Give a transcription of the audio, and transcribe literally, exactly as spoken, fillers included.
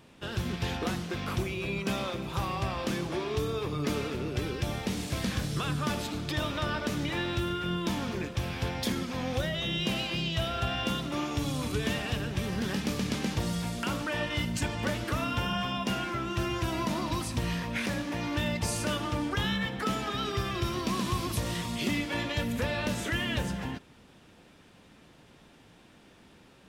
Like the Queen of Hollywood, my heart's still not immune to the way you're moving. I'm ready to break all the rules and make some radical moves, even if there's risk.